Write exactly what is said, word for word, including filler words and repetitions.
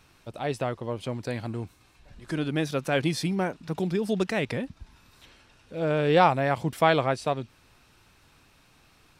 het ijsduiken wat we zo meteen gaan doen. Nu kunnen de mensen dat thuis niet zien, maar er komt heel veel bekijken, hè? Uh, ja, nou ja, goed, veiligheid staat het